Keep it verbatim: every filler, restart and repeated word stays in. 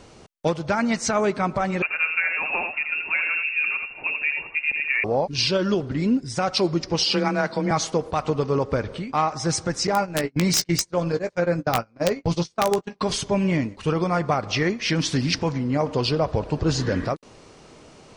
Oddanie całej kampanii, że Lublin zaczął być postrzegany jako miasto patodeweloperki, a ze specjalnej miejskiej strony referendalnej pozostało tylko wspomnienie, którego najbardziej się wstydzić powinni autorzy raportu prezydenta.